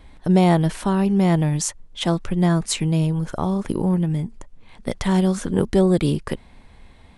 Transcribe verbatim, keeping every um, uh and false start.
A man of fine manners shall pronounce your name with all the ornament that titles of nobility could